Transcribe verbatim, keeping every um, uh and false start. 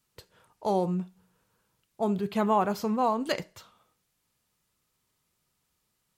om, om du kan vara som vanligt.